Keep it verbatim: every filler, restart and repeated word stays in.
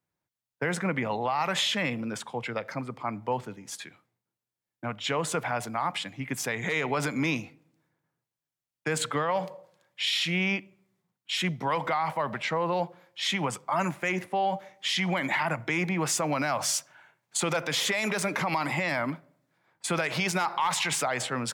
There's going to be a lot of shame in this culture that comes upon both of these two. Now, Joseph has an option. He could say, hey, it wasn't me. This girl, she, she broke off our betrothal. She was unfaithful. She went and had a baby with someone else so that the shame doesn't come on him, so that he's not ostracized from his